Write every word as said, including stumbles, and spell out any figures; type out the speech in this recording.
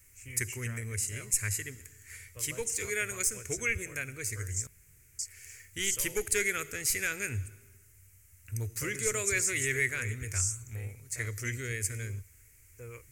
듣고 있는 것이 사실입니다. 기복적이라는 것은 복을 빈다는 것이거든요. 이 기복적인 어떤 신앙은 뭐 불교라고 해서 예외가 아닙니다. 뭐 제가 불교에서는